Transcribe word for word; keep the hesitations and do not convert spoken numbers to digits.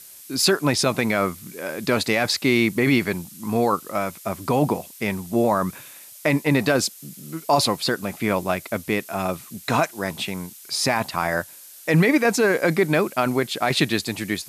certainly something of uh, Dostoevsky, maybe even more of, of Gogol in Warm. And, and it does also certainly feel like a bit of gut-wrenching satire. And maybe that's a, a good note on which I should just introduce